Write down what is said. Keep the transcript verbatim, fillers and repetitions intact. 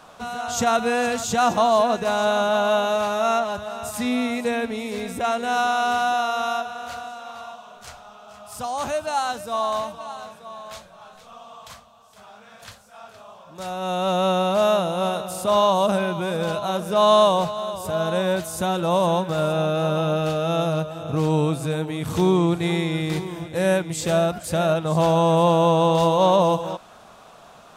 شب شهادت سینه میزنم صاحب عزا من صاحب عزا سرت سلامت روزه میخونی امشب تنها